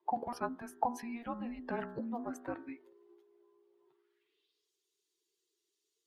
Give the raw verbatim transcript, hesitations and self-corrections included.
concursantes consiguieron editar uno más tarde.